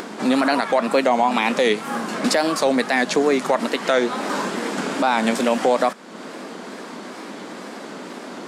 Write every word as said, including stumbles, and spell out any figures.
nhưng mà đang là con coi đò mong mán thì chẳng số người ta chui quạt một tích tư bà nhóm xin lỗi cô đó